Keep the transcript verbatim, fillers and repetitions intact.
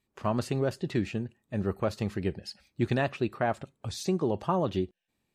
promising restitution and requesting forgiveness. You can actually craft a single apology